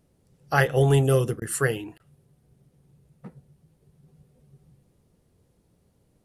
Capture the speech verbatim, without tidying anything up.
I only know the refrain.